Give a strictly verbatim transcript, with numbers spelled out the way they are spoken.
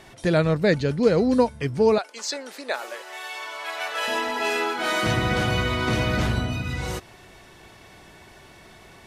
della Norvegia due a uno e vola in semifinale.